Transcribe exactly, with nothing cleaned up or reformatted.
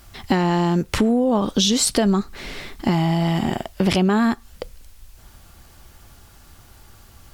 euh, pour justement euh, vraiment